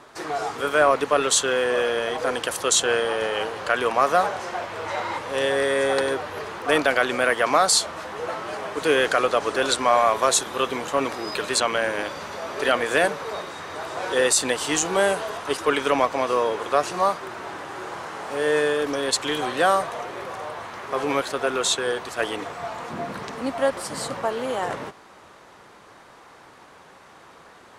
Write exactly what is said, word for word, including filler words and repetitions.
Βέβαια ο αντίπαλος ε, ήταν και αυτός ε, καλή ομάδα. Ε, δεν ήταν καλή μέρα για μας, ούτε καλό το αποτέλεσμα βάσει του πρώτου ημιχρόνου που κερδίσαμε τρία μηδέν. Ε, συνεχίζουμε, έχει πολύ δρόμο ακόμα το πρωτάθλημα, ε, με σκληρή δουλειά, θα δούμε μέχρι το τέλος ε, τι θα γίνει. Είναι η πρώτη σας ισοπαλία.